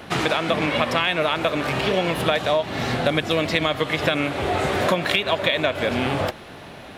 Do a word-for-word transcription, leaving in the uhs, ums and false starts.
mit anderen Parteien oder anderen Regierungen vielleicht auch, damit so ein Thema wirklich dann konkret auch geändert wird.